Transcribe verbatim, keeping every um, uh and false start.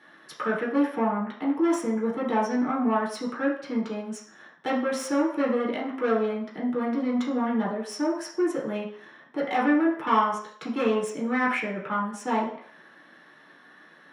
perfectly formed, and glistened with a dozen or more superb tintings that were so vivid and brilliant and blended into one another so exquisitely that everyone paused to gaze in rapture upon the sight.